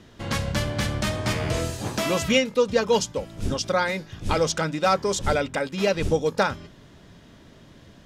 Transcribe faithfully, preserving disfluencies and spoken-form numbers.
Los vientos de agosto nos traen a los candidatos a la alcaldía de Bogotá.